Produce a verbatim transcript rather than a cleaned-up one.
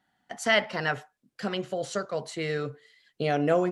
That said, kind of coming full circle to, you know, knowing